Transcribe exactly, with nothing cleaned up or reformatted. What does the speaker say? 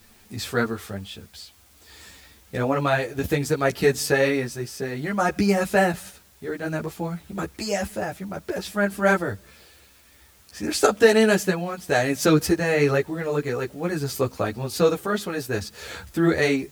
these forever friendships. You know, one of my the things that my kids say is they say, "You're my B F F." You ever done that before? You're my B F F. You're my best friend forever. See, there's something in us that wants that. And so today, like, we're going to look at, like, what does this look like? Well, so the first one is this. Through a